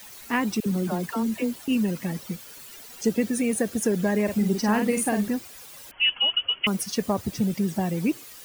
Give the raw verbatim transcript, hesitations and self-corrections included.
At ਜੀ ਮੇਲ dot ਕੌਮ ਤੇ ਈਮੇਲ ਕਰਕੇ, ਜਿੱਥੇ ਤੁਸੀਂ ਇਸ ਐਪੀਸੋਡ ਬਾਰੇ ਆਪਣੇ ਵਿਚਾਰ ਦੇ ਸਕਦੇ ਹੋ। ਸਪਾਂਸਰਸ਼ਿਪ ਓਪਰਚੁਨਿਟੀਜ਼ ਬਾਰੇ ਵੀ